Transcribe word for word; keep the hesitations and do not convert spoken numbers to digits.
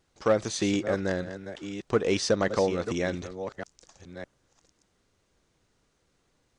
parenthesis, and then put a semicolon at the end.